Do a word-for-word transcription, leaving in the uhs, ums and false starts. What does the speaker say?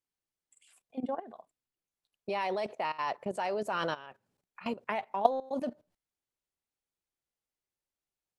enjoyable. Yeah, I like that because I was on a, I, I all the